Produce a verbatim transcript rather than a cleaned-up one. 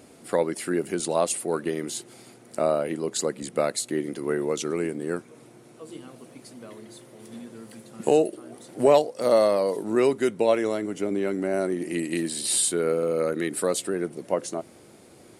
probably three of his last four games, uh, he looks like he's back skating to the way he was early in the year. How's he handle the peaks and valleys? Oh, well, uh, real good body language on the young man. He, he's, uh, I mean, frustrated the puck's not